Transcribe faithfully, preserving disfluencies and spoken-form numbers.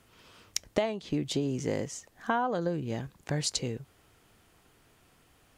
Thank you, Jesus. Hallelujah. Verse two.